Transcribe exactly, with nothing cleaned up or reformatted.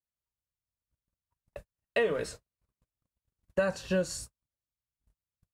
Anyways, that's just